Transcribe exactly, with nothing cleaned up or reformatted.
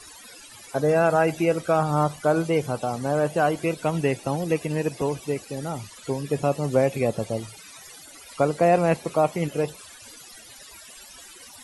अरे यार आईपीएल का हाँ कल देखा था मैं। वैसे आईपीएल कम देखता हूँ लेकिन मेरे दोस्त देखते हैं ना, तो उनके साथ मैं बैठ गया था कल। कल का यार मैच तो काफ़ी इंटरेस्ट